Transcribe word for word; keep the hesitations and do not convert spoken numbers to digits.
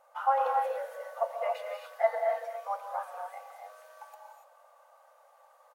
high incidence population, elevated body mass indexes.